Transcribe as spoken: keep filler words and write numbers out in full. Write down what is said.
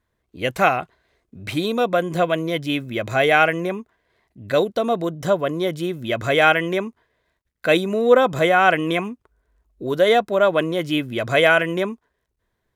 यथा भीमबन्धवन्यजीव्यभयारण्यम्, गौतमबुद्धवन्यजीव्यभयारण्यम्, कैमूरभयारण्यम्, उदयपुरवन्यजीव्यभयारण्यम्,